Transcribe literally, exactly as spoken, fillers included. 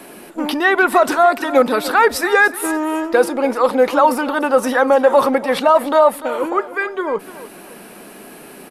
Ein Knebelvertrag, den unterschreibst du jetzt? Da ist übrigens auch eine Klausel drin, dass ich einmal in der Woche mit dir schlafen darf. Und wenn du